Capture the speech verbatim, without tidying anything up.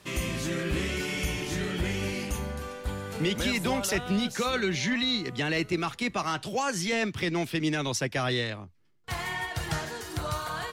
Mais qui est donc cette Nicole Julie ? Eh bien, elle a été marquée par un troisième prénom féminin dans sa carrière.